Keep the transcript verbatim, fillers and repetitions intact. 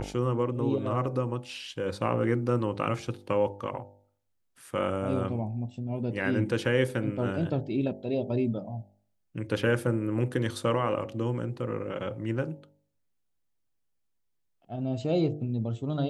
برشلونة برضه هي النهاردة ماتش صعب جدا ومتعرفش تتوقعه. ف ايوه طبعا ماتش النهارده يعني انت تقيل. شايف ان انتر انتر تقيله بطريقه غريبه اه. انت شايف ان ممكن يخسروا على ارضهم انتر آه، ميلان. انا شايف ان برشلونه